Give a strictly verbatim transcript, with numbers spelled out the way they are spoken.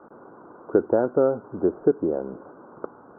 Cryptantha decipiens.